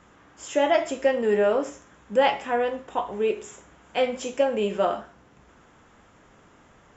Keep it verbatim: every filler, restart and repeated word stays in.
Shredded Chicken Noodles Blackcurrant Pork Ribs and Chicken Liver